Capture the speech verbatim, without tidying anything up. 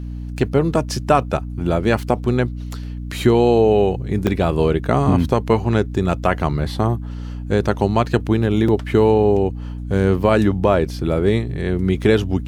και παίρνουν τα τσιτάτα, δηλαδή αυτά που είναι πιο ιντρικαδόρικα, mm. αυτά που έχουν την ατάκα μέσα, ε, τα κομμάτια που είναι λίγο πιο ε, value bites, δηλαδή ε, μικρές,